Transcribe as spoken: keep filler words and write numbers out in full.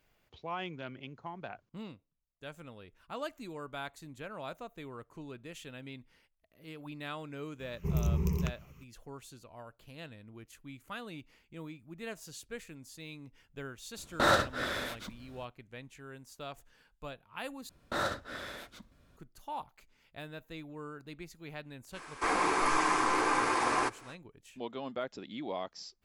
plying them in combat. Hmm. Definitely. I like the Orbaks in general. I thought they were a cool addition. I mean, it, we now know that um, that these horses are canon, which we finally, you know, we, we did have suspicion seeing their sister animals in, like the Ewok Adventure and stuff, but I was could talk, and that they were they basically had an encyclopedia English language. Well, going back to the Ewoks,